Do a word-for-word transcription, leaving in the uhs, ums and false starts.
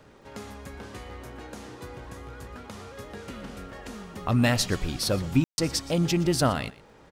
A masterpiece of V six engine design,